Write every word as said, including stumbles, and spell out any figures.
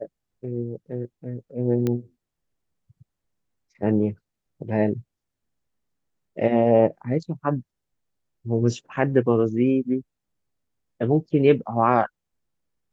م- م- م- م. ثانية. قولها لي. آه عايز حد. هو مش حد برازيلي. ممكن يبقى هو